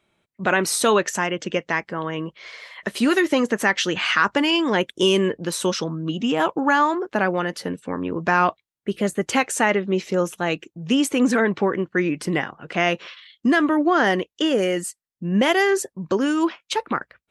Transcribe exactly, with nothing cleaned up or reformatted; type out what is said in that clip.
But I'm so excited to get that going. A few other things that's actually happening, like in the social media realm, that I wanted to inform you about, because the tech side of me feels like these things are important for you to know, okay? Number one is Meta's blue checkmark.